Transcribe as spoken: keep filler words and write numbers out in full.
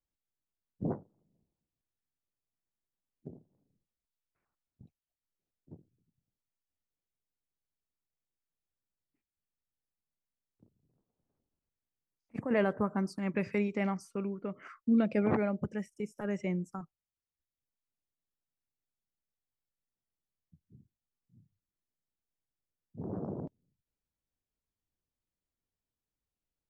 E qual è la tua canzone preferita in assoluto? Una che proprio non potresti stare senza?